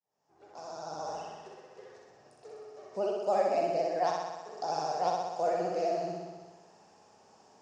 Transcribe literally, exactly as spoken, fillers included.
uh, full chord and then rock, uh, rock chord and then